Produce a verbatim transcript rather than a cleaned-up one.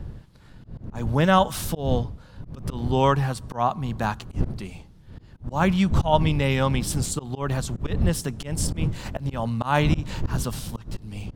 I went out full, but the Lord has brought me back empty. Why do you call me Naomi, since the Lord has witnessed against me and the Almighty has afflicted me?